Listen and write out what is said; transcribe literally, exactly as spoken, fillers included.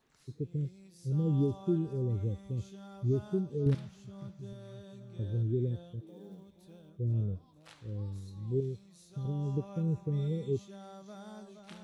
Sıkıntı ama yeşil olacak. Bak, yeşil olan lazım yulafta. Yani e, bu sarardıktan sonra et